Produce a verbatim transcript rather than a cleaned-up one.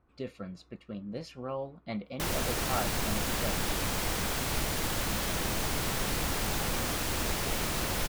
difference between this roll and any other card from its deck.